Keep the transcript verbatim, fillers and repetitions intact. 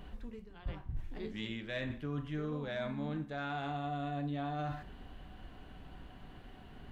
tous les deux. Allez. Allez. Vivem tutti in montagna.